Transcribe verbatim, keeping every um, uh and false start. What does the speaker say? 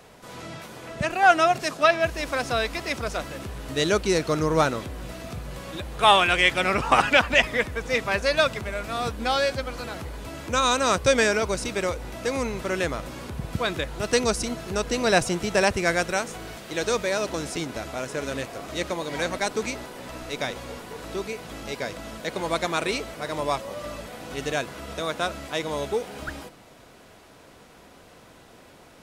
Es raro no verte jugar y verte disfrazado. ¿De qué te disfrazaste? De Loki del conurbano. ¿Cómo Loki del conurbano? Sí, parece Loki, pero no, no de ese personaje. No, no, estoy medio loco, sí, pero tengo un problema. Cuente. No tengo, no tengo la cintita elástica acá atrás y lo tengo pegado con cinta, para serte honesto. Y es como que me lo dejo acá, tuki, y cae. Tuki, y cae. Es como para acá más arriba, para acá más abajo. Literal. Tengo que estar ahí como Goku.